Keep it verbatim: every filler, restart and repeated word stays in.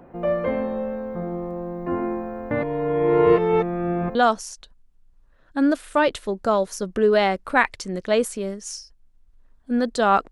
Lost, and the frightful gulfs of blue air cracked in the glaciers, and the dark